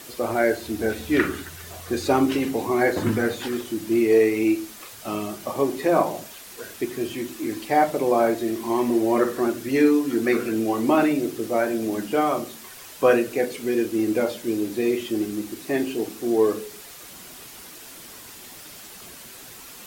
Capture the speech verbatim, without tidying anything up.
What's the highest and best use? To some people, highest and best use would be a, uh, a hotel, because you, you're capitalizing on the waterfront view, you're making more money, you're providing more jobs, but it gets rid of the industrialization and the potential for